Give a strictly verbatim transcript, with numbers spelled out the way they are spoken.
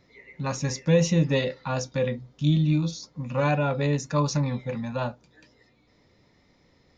Las especies de "Aspergillus" rara vez causan enfermedad.